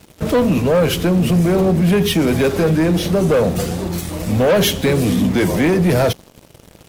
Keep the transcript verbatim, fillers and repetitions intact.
Todos nós temos o mesmo objetivo, é de atender o cidadão. Nós temos o dever de racionalizar